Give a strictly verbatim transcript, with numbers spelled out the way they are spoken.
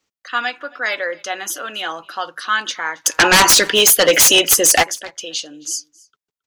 Comic book writer Dennis O'Neil called "Contract" a masterpiece that exceeds his expectations.